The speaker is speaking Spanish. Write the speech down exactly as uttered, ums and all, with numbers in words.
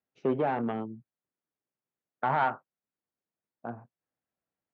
Se llaman ajá, ajá.